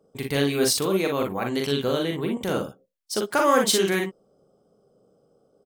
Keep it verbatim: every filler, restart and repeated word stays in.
to tell you a story about one little girl in winter. So come on, children.